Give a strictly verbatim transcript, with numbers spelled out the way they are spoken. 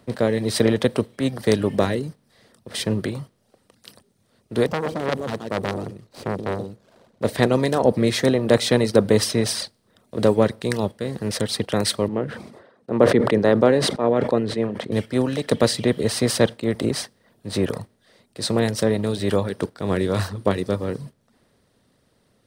current is related to peak value by option B. The phenomena of mutual induction is the basis of the working of a answer C transformer. Number fifteen, the average power consumed in a purely capacitive A C circuit is zero. Kisuma answer eneo zero hoy tukka mariba pariba paru.